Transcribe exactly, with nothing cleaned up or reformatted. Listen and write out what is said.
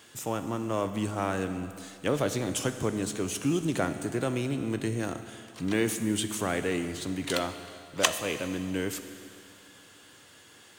foran mig, når vi har... Øhm, jeg vil faktisk ikke engang trykke på den, jeg skal jo skyde den i gang. Det er det, der er meningen med det her Nerf Music Friday, som vi gør hver fredag med Nerf